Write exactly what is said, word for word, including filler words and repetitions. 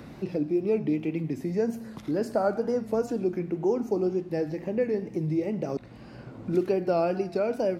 help you in your day trading decisions. Let's start the day. First we look into gold, follows with Nasdaq one hundred, and in the end Dow. Look at the hourly charts. I have